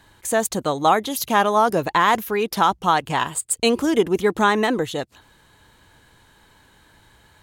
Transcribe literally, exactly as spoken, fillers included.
Access to the largest catalog of ad-free top podcasts included with your Prime membership.